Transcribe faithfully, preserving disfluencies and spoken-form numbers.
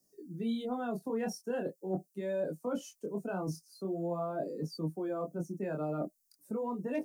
Vi har med oss två gäster och eh, först och främst så, så får jag presentera från direkt